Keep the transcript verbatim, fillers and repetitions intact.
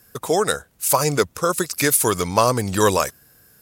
A corner. Find the perfect gift for the mom in your life.